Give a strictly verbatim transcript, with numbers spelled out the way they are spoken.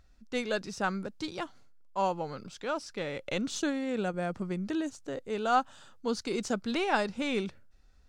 deler de samme værdier, og hvor man måske også skal ansøge, eller være på venteliste, eller måske etablere et helt